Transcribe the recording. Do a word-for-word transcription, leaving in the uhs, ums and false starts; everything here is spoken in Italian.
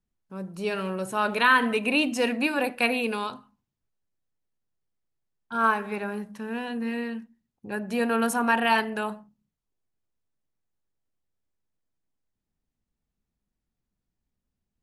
Oddio, non lo so. Grande, grigio, erbivoro e carino. Ah, è vero. ho detto- Oddio, non lo so, mi arrendo.